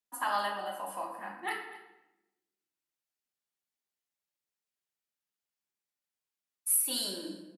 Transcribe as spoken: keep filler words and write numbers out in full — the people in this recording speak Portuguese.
Sala levando a fofoca. Sim.